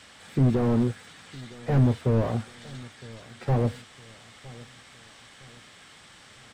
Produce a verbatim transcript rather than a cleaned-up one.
feed on Amafora, California.